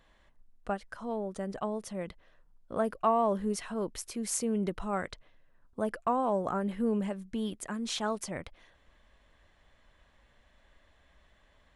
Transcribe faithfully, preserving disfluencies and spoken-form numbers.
but cold and altered, like all whose hopes too soon depart, like all on whom have beat unsheltered